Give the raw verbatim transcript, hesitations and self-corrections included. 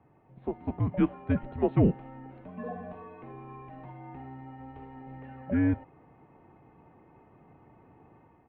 早速やっていきましょう。えー